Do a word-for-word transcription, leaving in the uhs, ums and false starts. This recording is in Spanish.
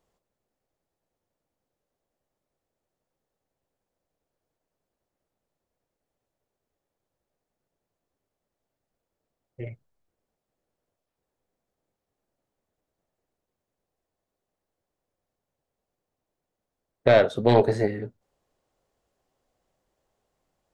Sí. Claro, supongo que sí.